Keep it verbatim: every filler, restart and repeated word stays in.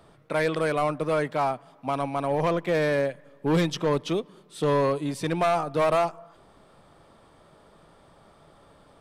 Trailer ఎలా ఉంటుందో ఇక మనం మన ఊహలకే ఊహించుకోవచ్చు. సో ఈ సినిమా ద్వారా